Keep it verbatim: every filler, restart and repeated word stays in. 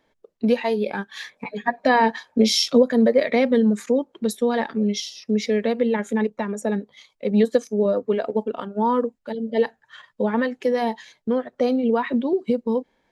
دي حقيقة، يعني حتى مش هو كان بادئ راب المفروض، بس هو لأ، مش مش الراب اللي عارفين عليه بتاع مثلًا أبي يوسف و ول وأبو الأنوار والكلام ده لأ، هو عمل كده نوع تاني لوحده hip hop